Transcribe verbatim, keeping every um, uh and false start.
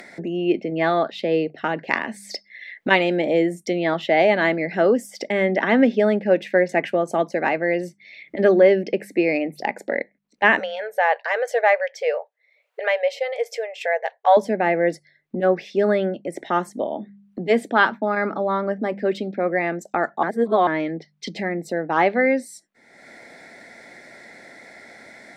the Danielle Shea podcast. My name is Danielle Shea, and I'm your host, and I'm a healing coach for sexual assault survivors and a lived experienced expert. That means that I'm a survivor too, and my mission is to ensure that all survivors know healing is possible. This platform, along with my coaching programs, are all designed to turn survivors